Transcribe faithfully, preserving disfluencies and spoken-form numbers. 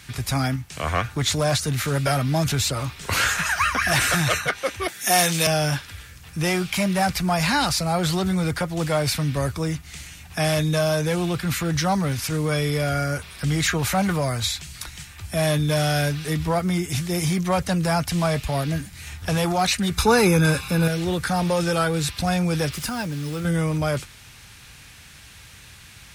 at the time, uh-huh. which lasted for about a month or so. and uh, they came down to my house, and I was living with a couple of guys from Berkeley, and uh, they were looking for a drummer through a, uh, a mutual friend of ours. And uh, they brought me. They, he brought them down to my apartment, and they watched me play in a in a little combo that I was playing with at the time in the living room of my apartment.